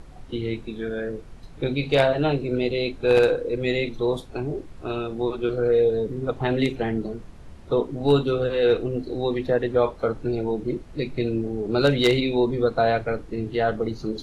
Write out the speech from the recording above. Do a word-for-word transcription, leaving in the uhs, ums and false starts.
ये है कि जो है, क्योंकि क्या है ना कि मेरे एक मेरे एक दोस्त हैं, वो जो है मतलब फैमिली फ्रेंड हैं, तो वो जो है उन वो बेचारे जॉब करते हैं वो भी, लेकिन मतलब यही वो भी बताया करते हैं कि यार बड़ी समस्या